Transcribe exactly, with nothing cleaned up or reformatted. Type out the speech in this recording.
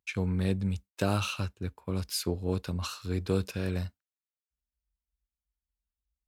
שעומד מתחת לכל הצורות המחרידות האלה.